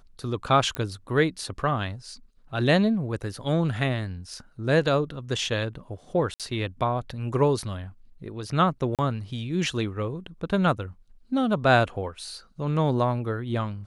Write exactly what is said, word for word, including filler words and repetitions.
To Lukashka's great surprise, Olenin with his own hands led out of the shed a horse he had bought in Groznoe. It was not the one he usually rode, but another. Not a bad horse, though no longer young.